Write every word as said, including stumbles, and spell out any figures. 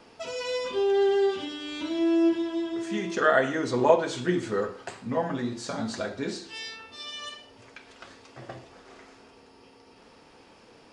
A feature I use a lot is reverb. Normally it sounds like this.